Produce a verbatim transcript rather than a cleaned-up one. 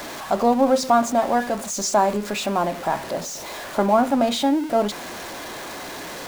a global response network of the Society for Shamanic Practice. For more information, go to